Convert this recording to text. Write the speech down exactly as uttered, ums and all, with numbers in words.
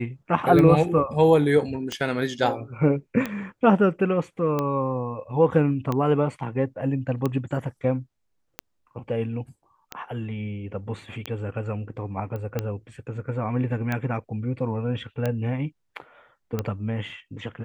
راح قال له يا كلمه هو اسطى. هو اللي يؤمر مش انا، ماليش دعوه. رحت قلت له يا اسطى، هو كان مطلع لي بقى يا اسطى حاجات، قال لي انت البادجت بتاعتك كام؟ رحت قايل له. راح قال لي طب بص في كذا كذا، ممكن تاخد معاه كذا كذا وبيس كذا كذا، وعامل لي تجميع كده على الكمبيوتر وراني شكلها النهائي. قلت له طب ماشي، دي شكلها